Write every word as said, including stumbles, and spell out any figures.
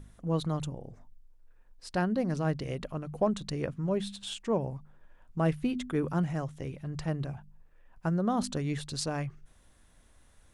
was not all. Standing as I did on a quantity of moist straw, my feet grew unhealthy and tender, and the master used to say,